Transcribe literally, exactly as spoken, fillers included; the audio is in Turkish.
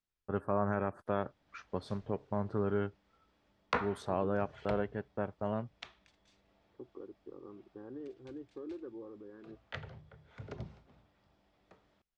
falan her hafta şu basın toplantıları, bu sahada yaptığı hareketler falan. Çok garip bir adam. Yani hani şöyle de bu arada yani